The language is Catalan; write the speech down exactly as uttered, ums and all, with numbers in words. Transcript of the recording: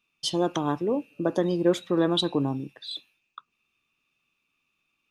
En deixar de pagar-lo, va tenir greus problemes econòmics.